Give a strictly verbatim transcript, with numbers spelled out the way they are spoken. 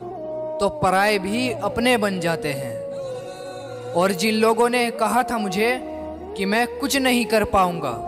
तो पराए भी अपने बन जाते हैं। और जिन लोगों ने कहा था मुझे कि मैं कुछ नहीं कर पाऊंगा,